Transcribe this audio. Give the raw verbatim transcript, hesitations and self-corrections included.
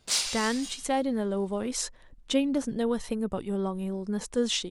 Dan, she said in a low voice, Jane doesn't know a thing about your long illness, does she?